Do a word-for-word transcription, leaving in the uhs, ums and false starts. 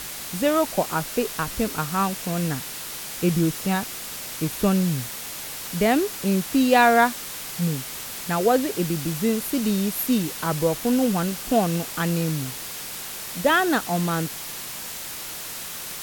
zero ko afe apem ahankron na eduosia eson mu dem infiara mu na wazi ebibizin sidi si abrofo no hon pon no anemu Ghana oman